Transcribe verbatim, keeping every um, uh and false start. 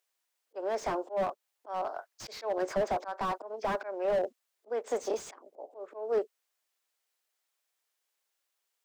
有没有想过，呃，其实我们从小到大都压根儿没有为自己想过，或者说为